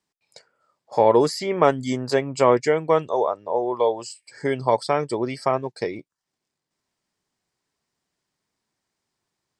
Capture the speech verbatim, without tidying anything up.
何老師問現正在將軍澳銀澳路勸學生早啲返屋企